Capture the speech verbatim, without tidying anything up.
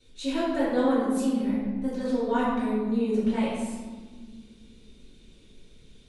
She hoped that no one had seen her, that little white bird knew the place.